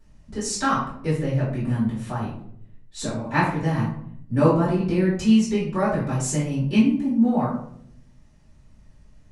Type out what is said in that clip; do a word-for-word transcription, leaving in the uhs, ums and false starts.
to stop if they have begun to fight. So after that, nobody dared tease Big Brother by saying anything more.